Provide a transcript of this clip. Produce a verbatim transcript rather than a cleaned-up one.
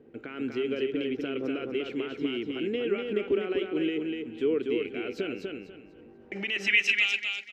काम जे गरे पनि विचार भन्दा देशमाथि भन्ने राख्ने कुरालाई उनले जोड दिएका छन्।